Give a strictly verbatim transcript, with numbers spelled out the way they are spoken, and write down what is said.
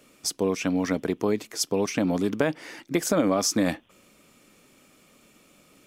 spoločne môžeme pripojiť k spoločnej modlitbe, kde chceme vlastne